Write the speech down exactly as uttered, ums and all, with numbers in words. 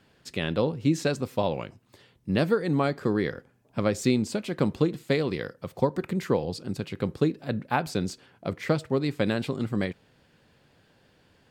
scandal, he says the following: "Never in my career have I seen such a complete failure of corporate controls and such a complete ad- absence of trustworthy financial information."